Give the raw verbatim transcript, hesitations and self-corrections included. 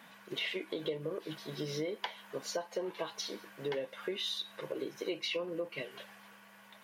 Il fut également utilisé dans certaines parties de la Prusse pour les élections locales.